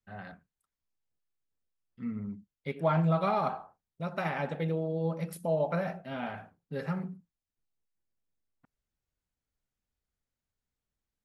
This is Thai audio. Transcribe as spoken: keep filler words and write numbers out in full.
อ่าอืมอีกวันแล้วก็แล้วแต่อาจจะไปดูเอ็กซ์โปก็ได้อ่าหรือถ้า